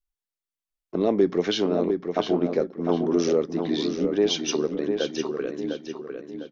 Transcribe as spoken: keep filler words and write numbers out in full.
En l'àmbit professional ha publicat nombrosos articles i llibres sobre aprenentatge cooperatiu.